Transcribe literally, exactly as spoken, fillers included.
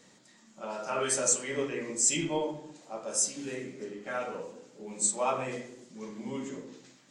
Uh, tal vez has oído de un silbo apacible y delicado, un suave murmullo.